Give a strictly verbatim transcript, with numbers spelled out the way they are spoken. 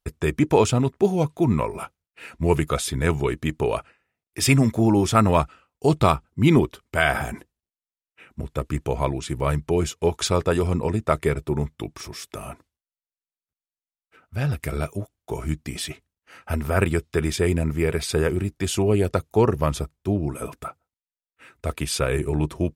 ettei Pipo osannut puhua kunnolla. Muovikassi neuvoi Pipoa. Sinun kuuluu sanoa, ota minut päähän. Mutta Pipo halusi vain pois oksalta, johon oli takertunut tupsustaan. Välkällä ukko hytisi. Hän värjötteli seinän vieressä ja yritti suojata korvansa tuulelta. Takissa ei ollut huppu